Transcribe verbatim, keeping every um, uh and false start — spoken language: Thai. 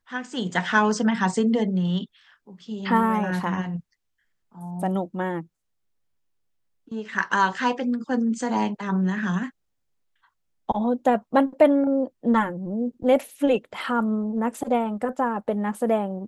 ภาคสี่จะเข้าใช่ไหมคะสิ้นเดือนนี้โอเคใช่มีเวลาค่ะทันอ๋อสนุกมากดีค่ะเอ่อใครเป็นคนแสดงนำนะคะอ๋อแต่มันเป็นหนัง Netflix ทำนักแสดงก็จะเป็นนักแสดง